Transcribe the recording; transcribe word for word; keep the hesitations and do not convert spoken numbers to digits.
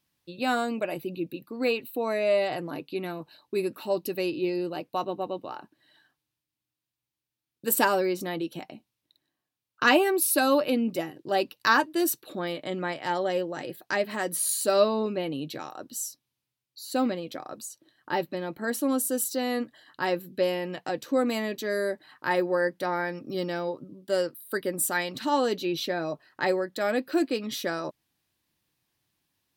young, but I think you'd be great for it, and like, you know, we could cultivate you, like blah, blah, blah, blah, blah. The salary is ninety K. I am so in debt. Like, at this point in my L A life, I've had so many jobs. So many jobs. I've been a personal assistant. I've been a tour manager. I worked on, you know, the freaking Scientology show. I worked on a cooking show.